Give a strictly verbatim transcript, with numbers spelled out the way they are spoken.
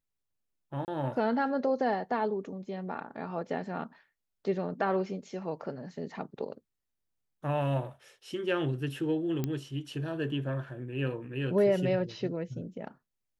可哦，能他们都在大陆中间吧，然后加上这种大陆性气候，可能是差不多的。哦，新疆我只去过乌鲁木齐，其他的地方还没有没有仔我也没有细的研究。去过新嗯疆。